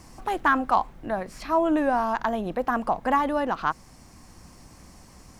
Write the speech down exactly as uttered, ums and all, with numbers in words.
ไปตามเกาะเดี๋ยวเช่าเรืออะไรอย่างนี้ไปตามเกาะก็ได้ด้วยเหรอคะ